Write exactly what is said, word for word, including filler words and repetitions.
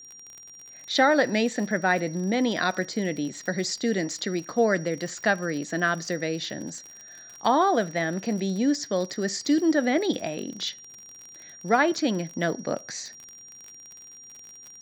Charlotte Mason provided many opportunities for her students to record their discoveries and observations. All of them can be useful to a student of any age. Writing notebooks.